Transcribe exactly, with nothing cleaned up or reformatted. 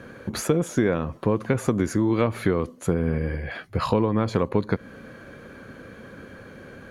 אובססיה, פודקאסט הדיסקוגרפיות, בכל עונה של הפודקאסט